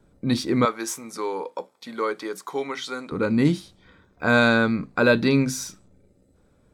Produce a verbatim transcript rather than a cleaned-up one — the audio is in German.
nicht immer wissen, so ob die Leute jetzt komisch sind oder nicht. Ähm, allerdings